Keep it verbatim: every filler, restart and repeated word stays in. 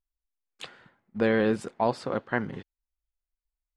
There is also a primary school.